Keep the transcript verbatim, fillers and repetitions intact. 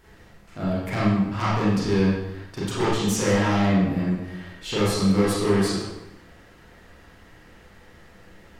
uh, come hop into to Twitch and say hi and, and show some ghost stories